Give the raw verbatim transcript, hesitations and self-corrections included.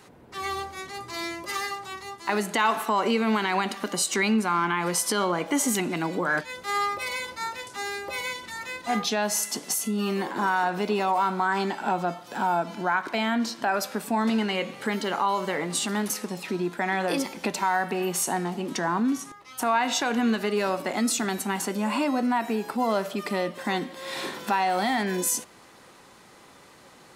I was doubtful, even when I went to put the strings on, I was still like, this isn't gonna work. I had just seen a video online of a, a rock band that was performing, and they had printed all of their instruments with a three D printer. There was guitar, bass, and I think drums. So I showed him the video of the instruments, and I said, yeah, hey, wouldn't that be cool if you could print violins?